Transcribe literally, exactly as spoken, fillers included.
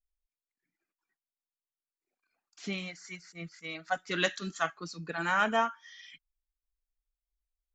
Sì, sì, sì, sì, infatti ho letto un sacco su Granada.